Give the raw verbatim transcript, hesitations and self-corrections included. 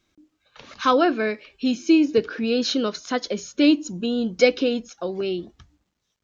However, he sees the creation of such a state being decades away.